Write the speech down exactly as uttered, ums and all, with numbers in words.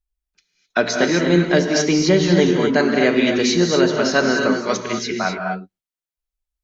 Exteriorment es distingeix una important rehabilitació de les façanes del cos principal.